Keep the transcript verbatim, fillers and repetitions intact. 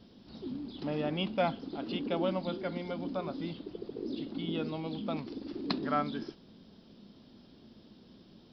medianita a chica. Bueno, pues que a mí me gustan así, chiquillas, no me gustan grandes.